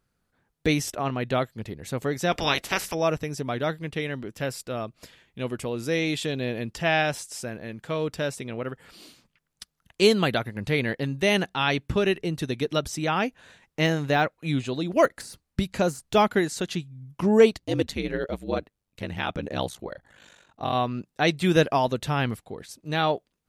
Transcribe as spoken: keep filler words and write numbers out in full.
based on my Docker container. So, for example, I test a lot of things in my Docker container, but test uh, you know, virtualization and, and tests and, and code testing and whatever in my Docker container, and then I put it into the GitLab C I, and that usually works because Docker is such a great imitator of what can happen elsewhere. Um, I do that all the time, of course. Now,